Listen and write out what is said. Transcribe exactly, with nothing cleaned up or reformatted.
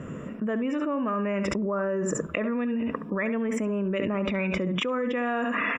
The musical moment was everyone randomly singing Midnight Train to Georgia,